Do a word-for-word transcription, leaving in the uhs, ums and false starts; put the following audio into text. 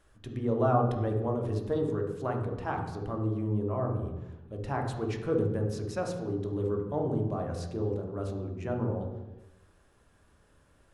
to be allowed to make one of his favorite flank attacks upon the Union Army, attacks which could have been successfully delivered only by a skilled and resolute general.